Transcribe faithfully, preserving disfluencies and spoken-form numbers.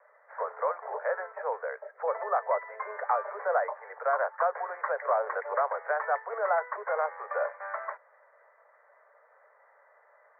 Control cu Head and Shoulders. Formula cu actizinc ajută la echilibrarea scalpului pentru a înlătura mătreața până la o sută la sută.